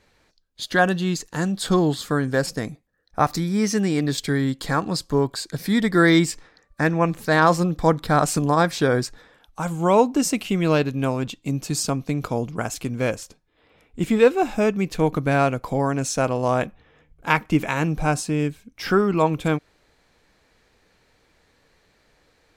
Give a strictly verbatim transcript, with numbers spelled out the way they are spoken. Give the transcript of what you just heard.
Strategies and tools for investing. After years in the industry, countless books, a few degrees, and one thousand podcasts and live shows, I've rolled this accumulated knowledge into something called Rask Invest. If you've ever heard me talk about a core and a satellite, active and passive, true long-term